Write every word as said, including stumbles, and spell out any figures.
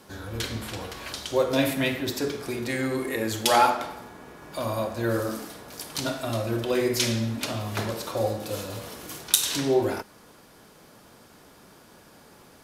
They're looking for. What knife makers typically do is wrap uh, their uh, their blades in um, what's called uh, tool wrap.